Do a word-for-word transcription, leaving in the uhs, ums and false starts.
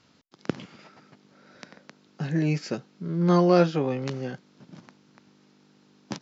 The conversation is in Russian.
алиса налаживай меня